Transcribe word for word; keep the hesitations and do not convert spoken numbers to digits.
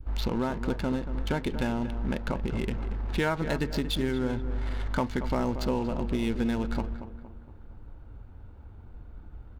So right click on it, drag it down, make copy here. If you haven't edited your uh, config file at all, that'll be a vanilla copy.